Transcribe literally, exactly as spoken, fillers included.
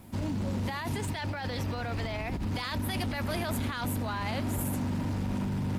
That's a Step Brothers boat over there. That's like a Beverly Hills Housewives.